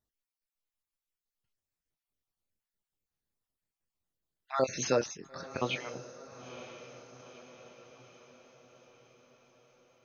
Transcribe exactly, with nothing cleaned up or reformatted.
Ouais, c'est ça, c'est très perdu.